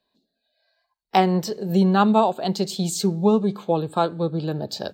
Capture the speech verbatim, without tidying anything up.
And the number of entities who will be qualified will be limited.